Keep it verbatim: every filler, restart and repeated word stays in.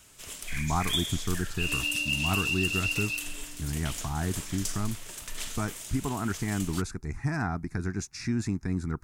moderately conservative or moderately aggressive. You know, you have five to choose from. But people don't understand the risk that they have because they're just choosing things in their